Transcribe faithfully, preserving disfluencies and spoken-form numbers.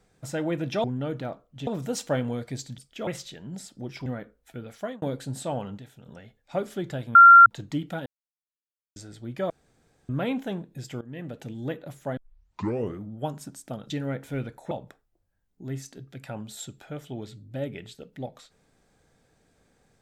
So where the job will no doubt, the job of this framework is to do questions which will generate further frameworks and so on indefinitely, hopefully taking to deeper as we go. The main thing is to remember to let a framework grow once it's done it, generate further quab, lest it becomes superfluous baggage that blocks